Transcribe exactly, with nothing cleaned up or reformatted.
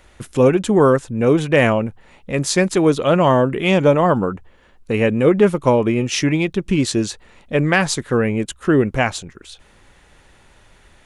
It floated to Earth, nose down, and since it was unarmed and unarmored, they had no difficulty in shooting it to pieces and massacring its crew and passengers.